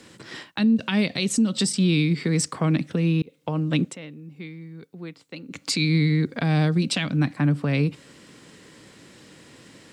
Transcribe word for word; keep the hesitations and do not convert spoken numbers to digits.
And I, it's not just you who is chronically on LinkedIn who would think to uh, reach out in that kind of way.